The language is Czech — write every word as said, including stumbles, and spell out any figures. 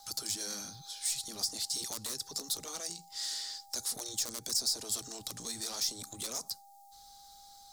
protože všichni vlastně chtějí odjet po tom, co dohrají, tak v Oníčově Pice se rozhodnul to dvojí vyhlášení udělat.